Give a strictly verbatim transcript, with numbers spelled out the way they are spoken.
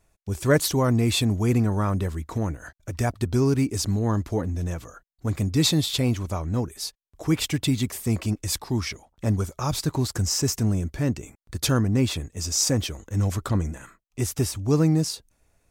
With threats to our nation waiting around every corner, adaptability is more important than ever. When conditions change without notice, quick strategic thinking is crucial. And with obstacles consistently impending, determination is essential in overcoming them. It's this willingness